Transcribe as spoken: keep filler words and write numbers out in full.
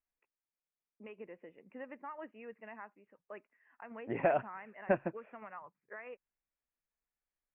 make a decision. Because if it's not with you, it's gonna have to be so, like I'm wasting yeah. my time and I with someone else, right?